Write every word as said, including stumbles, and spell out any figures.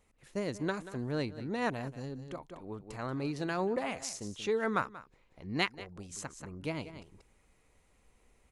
If there's nothing really the matter, the doctor will tell him he's an old ass and cheer him up, and that will be something gained.